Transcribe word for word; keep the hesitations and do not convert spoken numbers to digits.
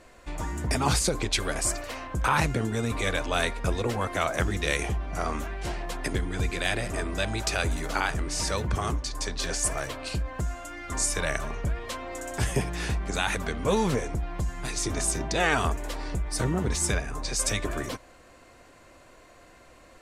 And also get your rest. I've been really good at like a little workout every day. Um, I've been really good at it. And let me tell you, I am so pumped to just like sit down because I have been moving. I just need to sit down. So remember to sit down. Just take a breather.